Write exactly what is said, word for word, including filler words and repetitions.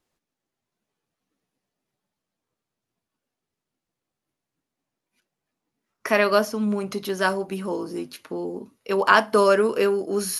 Cara, eu gosto muito de usar Ruby Rose, tipo, eu adoro, eu uso